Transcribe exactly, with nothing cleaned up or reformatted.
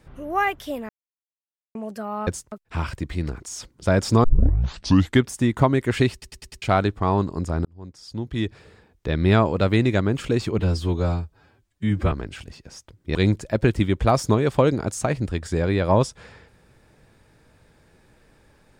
Jetzt Hach die Peanuts. Seit neunzehnhundertneunzig gibt's die Comicgeschichte Charlie Brown und seinen Hund Snoopy, der mehr oder weniger menschlich oder sogar übermenschlich ist. Hier bringt Apple T V Plus neue Folgen als Zeichentrickserie raus.